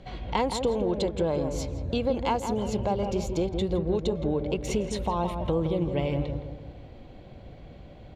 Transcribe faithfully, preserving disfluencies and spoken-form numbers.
and stormwater drains, even as the municipality's debt to the water board exceeds five billion rand.